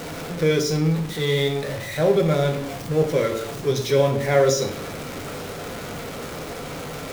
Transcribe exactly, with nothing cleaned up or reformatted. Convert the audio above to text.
person in Haldimand, Norfolk was John Harrison.